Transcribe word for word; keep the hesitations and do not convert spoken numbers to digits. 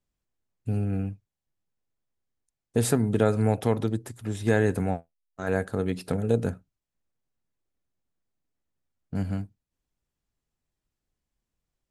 Hmm. İşte biraz motorda bir tık rüzgar yedim, o alakalı büyük ihtimalle de. Hı hı.